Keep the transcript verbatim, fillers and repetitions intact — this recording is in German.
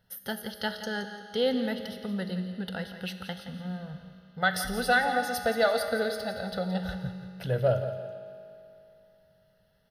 dass ich dachte, den möchte ich unbedingt mit euch besprechen. Hm. Magst du sagen, was es bei dir ausgelöst hat, Antonia? Clever.